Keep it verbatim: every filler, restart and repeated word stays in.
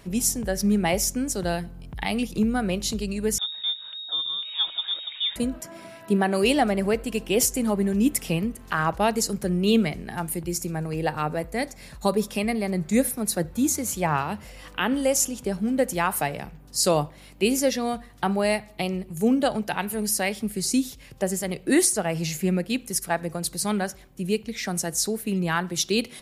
wissen, dass mir meistens oder eigentlich immer Menschen gegenüber sind. Die Manuela, meine heutige Gästin, habe ich noch nicht kennt, aber das Unternehmen, für das die Manuela arbeitet, habe ich kennenlernen dürfen, und zwar dieses Jahr anlässlich der hundert-Jahr-Feier. So, das ist ja schon einmal ein Wunder unter Anführungszeichen für sich, dass es eine österreichische Firma gibt, das freut mich ganz besonders, die wirklich schon seit so vielen Jahren besteht.